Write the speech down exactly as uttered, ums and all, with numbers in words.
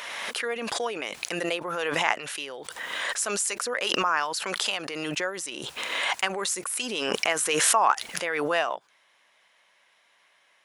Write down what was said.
secured employment in the neighborhood of Haddonfield, some six or eight miles from Camden, New Jersey, and were succeeding as they thought very well.